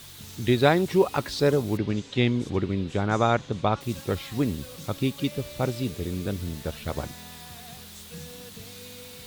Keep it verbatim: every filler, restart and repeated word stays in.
ڈیزائن چھُ اکثر وُڑوٕنۍ کیمۍ، وُڑوٕنۍ جاناوار تہٕ باقی دۄشوٕنی حقیقی تہٕ فرضی درندن ہُنٛد درشاوان۔